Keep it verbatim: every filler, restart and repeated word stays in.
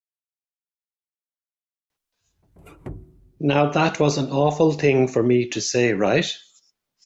Now that was an awful thing for me to say, right?